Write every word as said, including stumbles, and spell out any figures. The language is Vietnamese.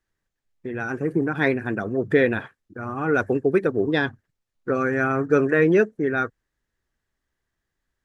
Thì là anh thấy phim đó hay, là hành động ok nè, đó là cũng của Victor Vũ nha. Rồi ờ, gần đây nhất thì là